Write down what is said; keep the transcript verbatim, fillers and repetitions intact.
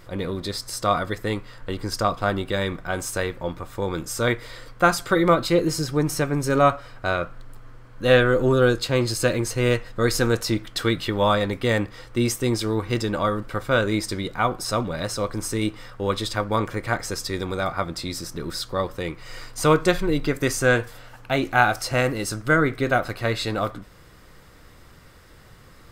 and it will just start everything, and you can start playing your game and save on performance. So that's pretty much it. This is Win seven Zilla. Uh, There are all the change the settings here, very similar to Tweak U I, and again, these things are all hidden. I would prefer these to be out somewhere so I can see, or just have one click access to them without having to use this little scroll thing. So I'd definitely give this a eight out of ten. It's a very good application. I'd